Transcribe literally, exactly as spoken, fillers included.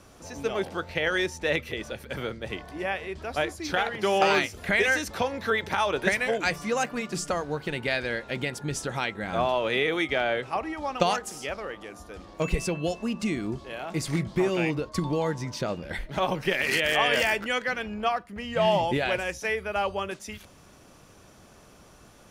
This is the no. most precarious staircase I've ever made. Yeah, it doesn't like, seem trap very doors. Right. This is concrete powder. This Crainer, I feel like we need to start working together against Mister High Ground. Oh, here we go. How do you want to Thoughts? work together against him? Okay, so what we do yeah. is we build okay. towards each other. Okay, yeah, yeah. Oh, yeah, yeah and you're going to knock me off yes. when I say that I want to teach...